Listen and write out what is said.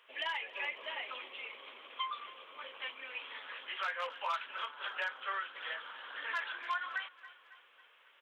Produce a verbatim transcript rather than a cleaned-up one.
Dai, dai, dai. He's like, oh, fuck, no, the damn tourist again.